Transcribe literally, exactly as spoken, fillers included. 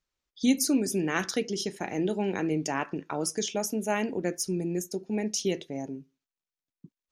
Hierzu müssen nachträgliche Veränderungen an den Daten ausgeschlossen sein oder zumindest dokumentiert werden.